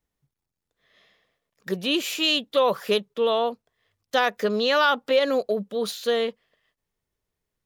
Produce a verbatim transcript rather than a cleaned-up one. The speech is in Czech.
Když jí to chytlo, tak měla pěnu u pusy